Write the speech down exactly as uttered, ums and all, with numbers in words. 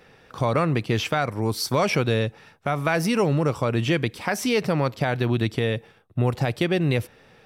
کاران به کشور رسوا شده و وزیر امور خارجه به کسی اعتماد کرده بوده که مرتکب نف...